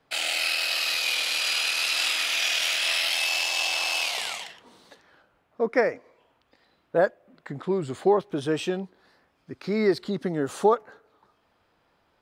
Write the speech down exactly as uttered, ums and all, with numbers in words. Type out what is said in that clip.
Okay, that concludes the fourth position. The key is keeping your foot